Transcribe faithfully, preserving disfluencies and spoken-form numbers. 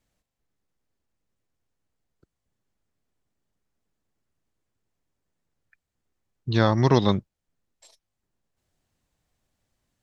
Yağmur olan